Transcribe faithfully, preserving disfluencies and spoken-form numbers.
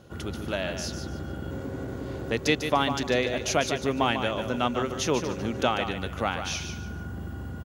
with flares. They did find today a tragic reminder of the number of children who died in the crash.